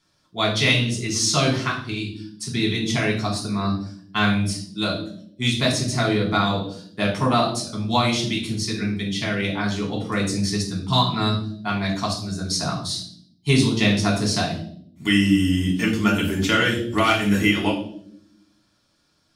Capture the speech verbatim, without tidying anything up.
why James is so happy to be a VinCherry customer. And look, who's better to tell you about their product and why you should be considering VinCherry as your operating system partner than their customers themselves. Here's what James had to say. We implemented VinCherry right in the heat of lockdown.